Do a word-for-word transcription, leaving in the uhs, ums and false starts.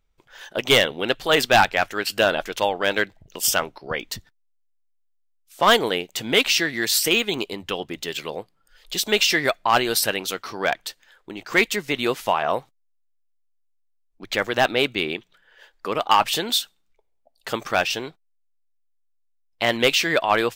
Again, when it plays back after it's done, after it's all rendered, it'll sound great. Finally, to make sure you're saving in Dolby Digital, just make sure your audio settings are correct. When you create your video file, whichever that may be, go to Options, Compression, and make sure your audio